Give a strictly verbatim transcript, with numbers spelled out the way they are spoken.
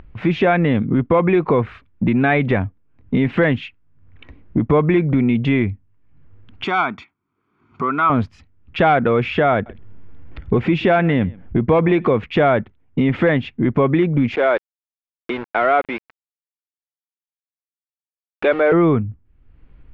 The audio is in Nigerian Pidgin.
official name Republic of the Niger, in French République du Niger. Chad, pronounced Chad or Chad, official name Republic of Chad, in French République du Chad, in Arabic Cameroon.